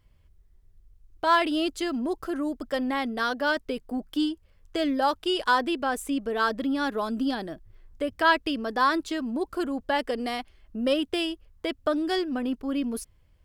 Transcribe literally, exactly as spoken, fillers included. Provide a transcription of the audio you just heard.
प्हाड़ियें च मुक्ख रूप कन्नै नागा ते कुकी ते लौह्‌की आदिबासी बरादरियां रौंह्‌दियां न ते घाटी मदान च मुक्ख रूपै कन्नै मेईतेई ते पंघल मणिपुरी मुसलमान।